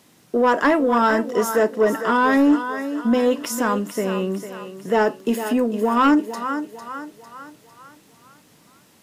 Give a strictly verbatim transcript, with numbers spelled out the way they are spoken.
what I want is that when I make something, that if you want